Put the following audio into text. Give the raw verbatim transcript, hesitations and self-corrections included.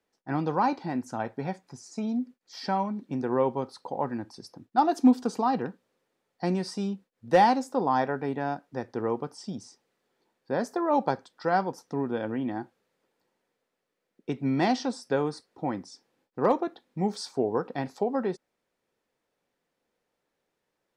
And on the right-hand side, we have the scene shown in the robot's coordinate system. Now let's move the slider, and you see that is the LiDAR data that the robot sees. So as the robot travels through the arena, it measures those points. The robot moves forward, and forward is